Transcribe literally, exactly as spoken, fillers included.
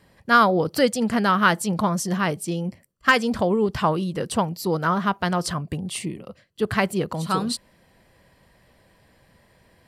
那我最近看到他的近况是他已经他已经投入陶艺的创作，然后他搬到长滨去了，就开自己的工作室。